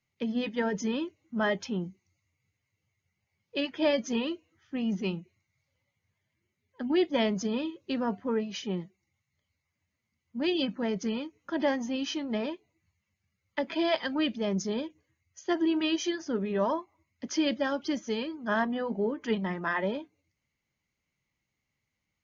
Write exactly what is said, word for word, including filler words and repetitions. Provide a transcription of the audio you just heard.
အရေးပြောခြင်း melting အေးခဲခြင်း freezing အငွေ့ပြန်ခြင်း evaporation ငွေ့ရည်ဖွဲ့ခြင်း condensation နဲ့အခဲအငွေ့ပြန်ခြင်း sublimation ဆိုပြီးတော့အခြေပြောင်းဖြစ်စဉ်၅မျိုးကိုတွေ့နိုင်ပါတယ်